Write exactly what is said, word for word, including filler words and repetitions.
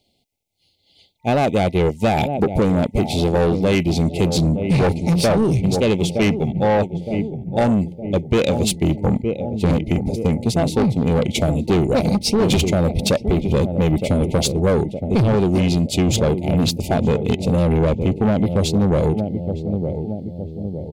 I like the idea of that, like but putting like pictures of old ladies and kids and walking the dog instead of a speed bump, or on a bit of a speed bump to make people think, because that's ultimately what you're trying to do, right? Yeah, absolutely. You're just trying to protect people that are maybe trying to cross the road. There's no other reason to slow down, it's the fact that it's an area where people might be crossing the road,